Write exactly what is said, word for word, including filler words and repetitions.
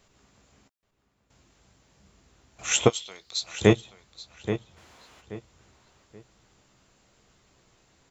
Что стоит посмотреть?